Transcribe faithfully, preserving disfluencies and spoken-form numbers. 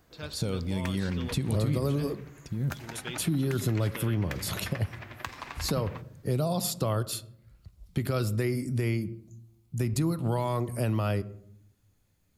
So a year and two, well, two, years. two years. Two years and like three months. Okay. So it all starts because they they they do it wrong, and my